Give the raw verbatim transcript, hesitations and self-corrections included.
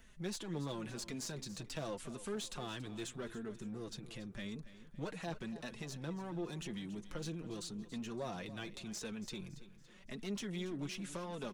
Mister Malone has consented to tell for the first time in this record of the militant campaign what happened at his memorable interview with President Wilson in July nineteen seventeen, an interview which he followed up